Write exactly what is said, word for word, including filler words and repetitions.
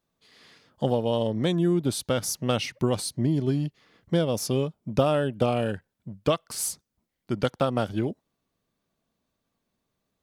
On va avoir Menu de Super Smash Bros. Melee. Mais avant ça, Dire Dire Docks de Docteur Mario.